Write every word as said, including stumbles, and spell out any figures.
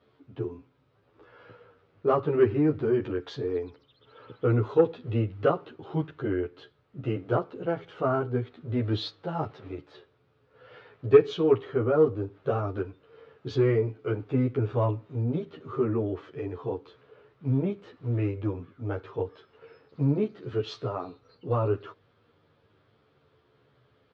doen. Laten we heel duidelijk zijn. Een God die dat goedkeurt, die dat rechtvaardigt, die bestaat niet. Dit soort gewelddaden zijn een teken van niet geloof in God, niet meedoen met God, niet verstaan waar het